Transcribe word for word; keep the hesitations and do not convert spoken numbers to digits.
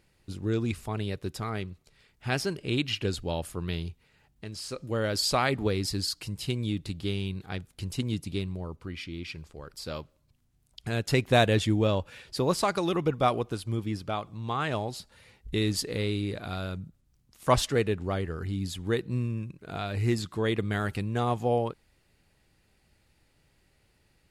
was really funny at the time, hasn't aged as well for me. And so, whereas Sideways has continued to gain, I've continued to gain more appreciation for it. So uh, take that as you will. So let's talk a little bit about what this movie is about. Miles is a uh, frustrated writer. He's written uh, his great American novel.